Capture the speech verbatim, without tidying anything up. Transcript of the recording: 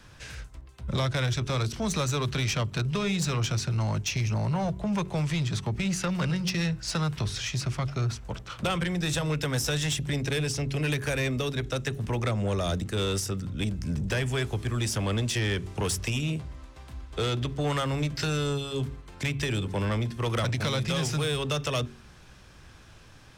la care așteptau răspuns la zero trei șapte doi zero șase nouă cinci nouă nouă. Cum vă convingeți copiii să mănânce sănătos și să facă sport? Da, am primit deja multe mesaje și printre ele sunt unele care îmi dau dreptate cu programul ăla, adică să îi dai voie copilului să mănânce prostii după un anumit criteriu, după un anumit program. Adică la tine sunt... o dată la